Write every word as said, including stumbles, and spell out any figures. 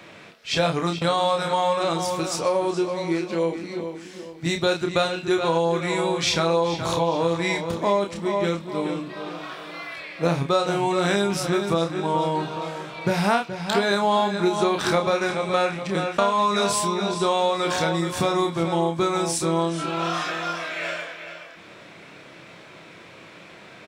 شهر شادمان از فساد و بی‌حجابی و بی بدبندگانی و شرابخواری پاک بگردون. رهبرمون حفظ بفرما. به حق امام رضا خبر مرگ آل سودان خلیفه رو به ما برسان.